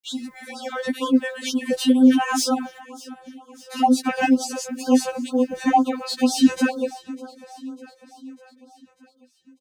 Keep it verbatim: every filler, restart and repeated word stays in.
Straße. Transparenz des Interessen und Toten, was passiert hat.